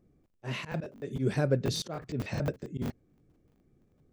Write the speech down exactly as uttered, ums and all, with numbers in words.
a habit that you have, a destructive habit that you